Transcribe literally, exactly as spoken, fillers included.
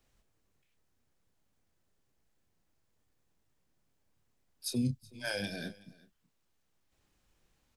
Sim, sim, é,